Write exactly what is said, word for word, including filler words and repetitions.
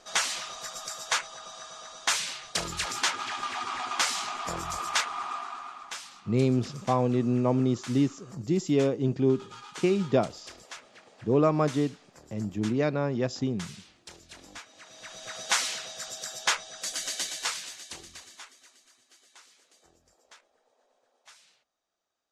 Names found in the nominees list this year include Kay Das, Dollah Majid, and Juliana Yasin.